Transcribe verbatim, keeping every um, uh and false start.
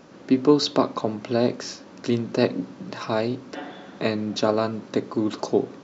People's Park Complex CleanTech Height and Jalan Tekukor